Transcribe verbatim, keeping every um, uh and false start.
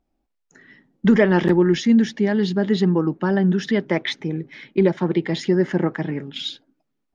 Durant la Revolució Industrial es va desenvolupar la indústria tèxtil i la fabricació de ferrocarrils.